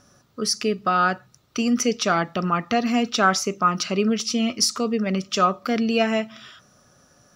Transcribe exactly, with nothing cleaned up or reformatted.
उसके बाद तीन से चार टमाटर है, चार से पाँच हरी मिर्ची हैं, इसको भी मैंने चॉप कर लिया है।